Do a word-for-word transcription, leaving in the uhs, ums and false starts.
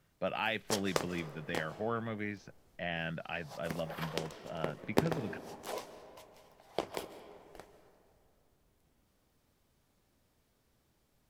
but I fully believe that they are horror movies, and I I love them both uh, because of the.